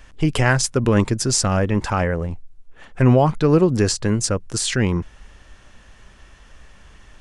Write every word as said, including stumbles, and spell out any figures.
He cast the blankets aside entirely and walked a little distance up the stream.